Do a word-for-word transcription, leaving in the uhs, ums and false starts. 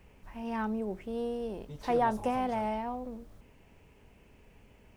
พยายามอยู่พี่พยายามแก้แล้ว